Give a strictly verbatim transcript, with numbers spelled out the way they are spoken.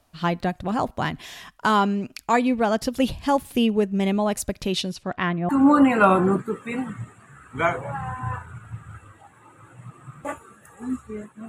high deductible health plan. Um, are you relatively healthy with minimal expectations for annual? Tumo nila nutupin.